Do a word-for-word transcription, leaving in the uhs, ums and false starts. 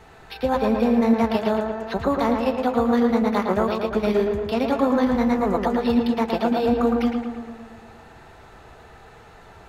父は全然なんだけど、そこをガンヘッドごーまるなながフォローしてくれる。けれどごーまるななも元の自力だけどメインコンピュ